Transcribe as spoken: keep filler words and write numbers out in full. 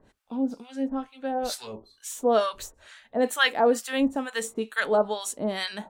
what was, what was I talking about? Slopes. Slopes. And it's like I was doing some of the secret levels in